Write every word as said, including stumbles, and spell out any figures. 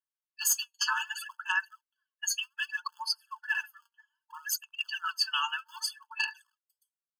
Es gibt kleine Flughäfen, es gibt mittelgroße Flughäfen und es gibt internationale Großflughäfen.